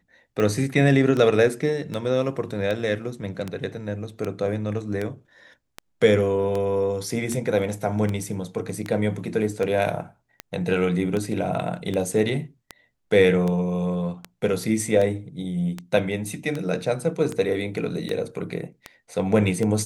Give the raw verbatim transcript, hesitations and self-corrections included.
Pero sí tiene libros, la verdad es que no me he dado la oportunidad de leerlos, me encantaría tenerlos, pero todavía no los leo. Pero sí dicen que también están buenísimos, porque sí cambia un poquito la historia entre los libros y la, y la serie. Pero, pero sí, sí hay. Y también si tienes la chance, pues estaría bien que los leyeras, porque son buenísimos.